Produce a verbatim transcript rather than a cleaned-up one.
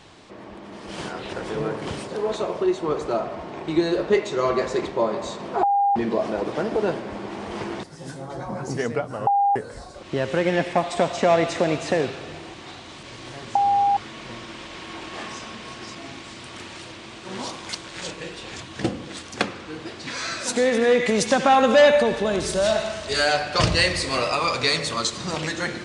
What sort of police work's that? You get a picture or get six points? I'm being blackmailed if anybody. I'm getting blackmailed. Yeah, bring in the Foxtrot Charlie twenty-two. Excuse me, can you step out of the vehicle, please, sir? Yeah, got a game tomorrow. I've got a game tomorrow. I'm having a drink.